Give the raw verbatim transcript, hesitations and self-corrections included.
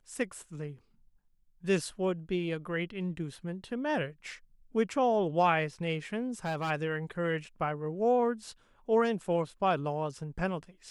Sixthly, this would be a great inducement to marriage, which all wise nations have either encouraged by rewards or enforced by laws and penalties.